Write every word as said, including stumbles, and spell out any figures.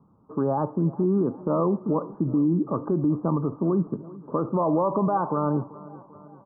reacting to? If so, what should be or could be some of the solutions? First of all, welcome back, Ronnie.